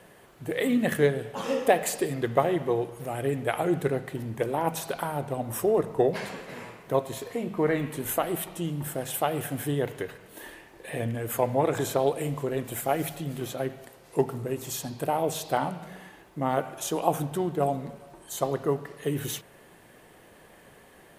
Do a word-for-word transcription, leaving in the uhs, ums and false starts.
De enige tekst in de Bijbel waarin de uitdrukking de laatste Adam voorkomt, dat is Eerste Korinthe vijftien vers vijfenveertig. En uh, vanmorgen zal Eerste Korinthe vijftien dus eigenlijk ook een beetje centraal staan. Maar zo af en toe dan zal ik ook even